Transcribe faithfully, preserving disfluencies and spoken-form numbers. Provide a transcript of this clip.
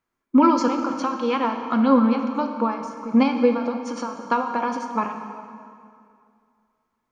Mulusa rekordsaagi järel on õunu jätkuvalt poes, kuid need võivad otsa saada tavapärasest varem.